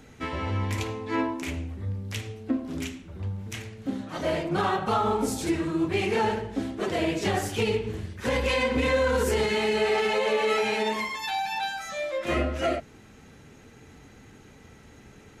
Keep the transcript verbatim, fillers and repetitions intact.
I beg my bones to be good, but they just keep clicking music. Click, click.